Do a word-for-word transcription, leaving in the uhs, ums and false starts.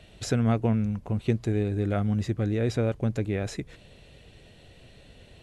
Se nomás con, con gente de, de la municipalidad y se va a dar cuenta que es así.